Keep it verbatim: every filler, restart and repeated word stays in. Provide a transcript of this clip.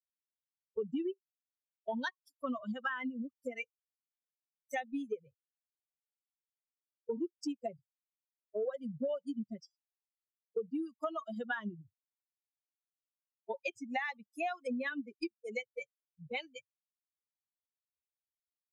o diwi o ŋakki kono o heɓaani wukkere cabiiɗe ɗe o ruttii kadi o waɗi booɗiɗi tati o diwi kono o heɓaani ɗum o eti laabi keewɗe ñaamde ɓiɓɓe leɗɗe belɗe